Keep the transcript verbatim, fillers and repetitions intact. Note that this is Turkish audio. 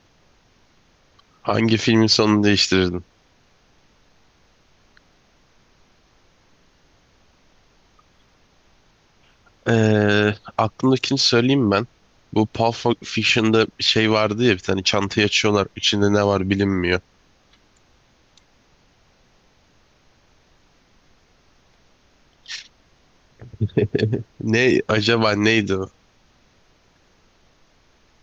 Hangi filmin sonunu değiştirirdin? Ee, aklımdakini söyleyeyim ben. Bu Pulp Fiction'da bir şey vardı ya, bir tane çantayı açıyorlar. İçinde ne var bilinmiyor. Ne acaba, neydi o?